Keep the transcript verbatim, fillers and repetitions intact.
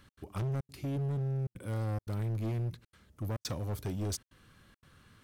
andere Themen äh, dahingehend, du warst ja auch auf der I S